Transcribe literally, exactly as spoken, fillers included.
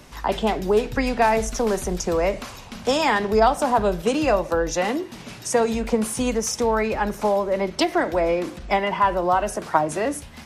I can't wait for you guys to listen to it. And we also have a video version, so you can see the story unfold in a different way, and it has a lot of surprises.